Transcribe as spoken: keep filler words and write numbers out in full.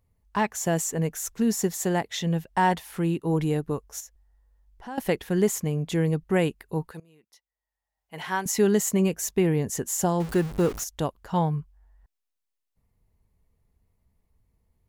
Access an exclusive selection of ad-free audiobooks, perfect for listening during a break or commute. Enhance your listening experience at solve good books dot com.